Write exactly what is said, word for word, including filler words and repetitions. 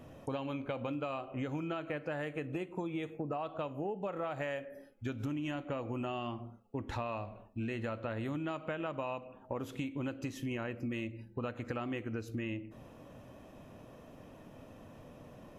खुदावंद का बंदा यूहन्ना कहता है कि देखो ये खुदा का वो बर्रा है जो दुनिया का गुनाह उठा ले जाता है। यूहन्ना पहला बाब और उसकी उनतीसवीं आयत में खुदा के कलाम अक़दस में